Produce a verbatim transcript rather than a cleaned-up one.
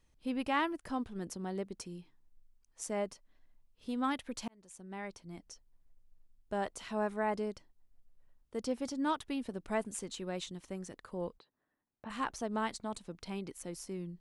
He began with compliments on my liberty, said he might pretend to some merit in it, but, however, added that if it had not been for the present situation of things at court, perhaps I might not have obtained it so soon.